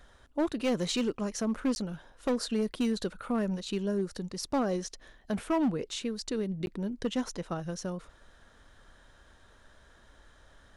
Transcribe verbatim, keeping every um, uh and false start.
Altogether she looked like some prisoner, falsely accused of a crime that she loathed and despised, and from which she was too indignant to justify herself.